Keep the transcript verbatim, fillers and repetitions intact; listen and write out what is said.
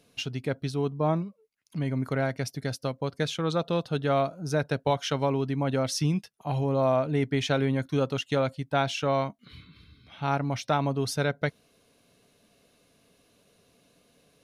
második epizódban, még amikor elkezdtük ezt a podcast sorozatot, hogy a Zete Paksa valódi magyar szint, ahol a lépéselőnyök tudatos kialakítása, hármas támadó szerepek,